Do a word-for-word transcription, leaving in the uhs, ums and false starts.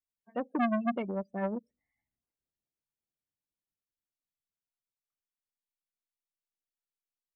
Es muy interior, ¿sabes?